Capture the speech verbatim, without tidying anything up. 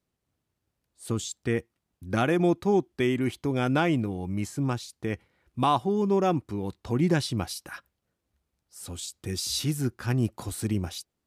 そして誰も通っている人がないのを見すまして魔法のランプを取り出しました。そして静かにこすりました。